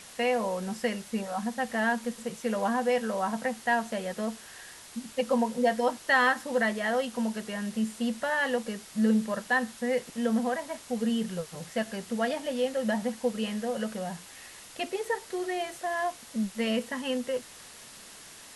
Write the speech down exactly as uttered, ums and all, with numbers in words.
feo, no sé, si lo vas a sacar, que si, si lo vas a ver, lo vas a prestar, o sea, ya todo, eh, como ya todo está subrayado y como que te anticipa lo que, lo importante. Entonces, lo mejor es descubrirlo, o sea, que tú vayas leyendo y vas descubriendo lo que vas. ¿Qué piensas tú de esa, de esa gente?